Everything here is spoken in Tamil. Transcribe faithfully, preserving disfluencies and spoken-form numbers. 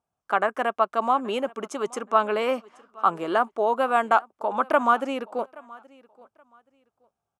கடற்கரை பக்கமா மீனை பிடிச்சு வச்சிருப்பாங்களே, அங்கெல்லாம் போக வேண்டாம், கொமட்டுற மாதிரி இருக்கும்.